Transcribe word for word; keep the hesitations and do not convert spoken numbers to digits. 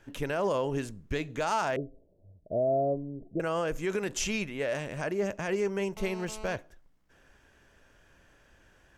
Canelo, his big guy, um, you know, if you're going to cheat, yeah, how do you how do you maintain respect?